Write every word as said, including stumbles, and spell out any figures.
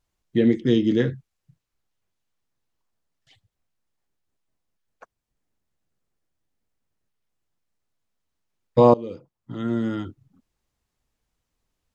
Yemekle ilgili. Pahalı. Ha,